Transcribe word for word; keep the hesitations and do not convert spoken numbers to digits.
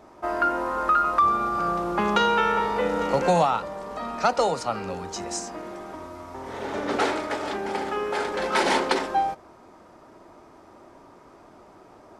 ここは加藤さんの家です。